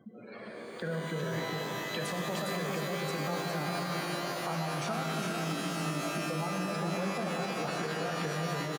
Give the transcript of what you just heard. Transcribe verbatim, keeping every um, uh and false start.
Creo que, que son cosas que, que necesitamos analizar y tomar en cuenta las prioridades que debemos tener.